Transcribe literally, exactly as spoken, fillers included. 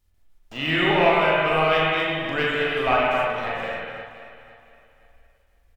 You are a blinding, brilliant light from heaven.